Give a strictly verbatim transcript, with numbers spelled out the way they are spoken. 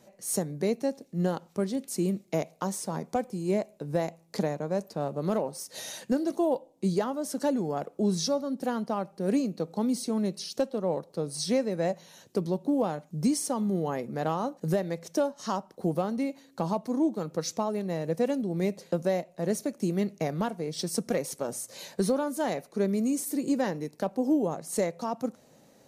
sembetet në përgjithësinë e asaj partie dhe krerëve të V M R-s. Në ndërkohë, javës së kaluar u zgjodhën tre anëtar të rinj të Komisionit Shtetëror të Zgjedhjeve të bllokuar disa muaj me radhë dhe me këtë hap kuvendi ka hapur rrugën për shpalljen e referendumit dhe respektimin e marrëveshjes së Prespës. Zoran Zaev, kryeministri i vendit, ka pohuar se ka për